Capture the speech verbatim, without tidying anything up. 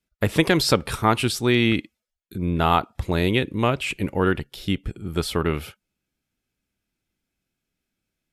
I think I'm subconsciously not playing it much in order to keep the sort of